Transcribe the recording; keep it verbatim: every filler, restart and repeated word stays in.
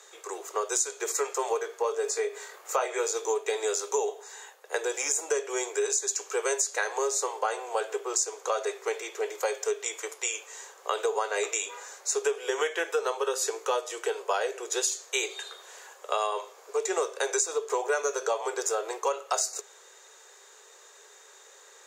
proof. Now this is different from what it was, let's say, five years ago, ten years ago. And the reason they're doing this is to prevent scammers from buying multiple SIM cards, like twenty, twenty-five, thirty, fifty under one I D. So they've limited the number of SIM cards you can buy to just eight. Um, but you know, and this is a program that the government is running called Astra.